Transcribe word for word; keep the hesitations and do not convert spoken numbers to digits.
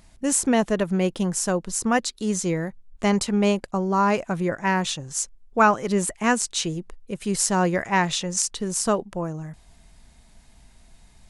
This method of making soap is much easier than to make a lye of your ashes, while it is as cheap if you sell your ashes to the soap boiler.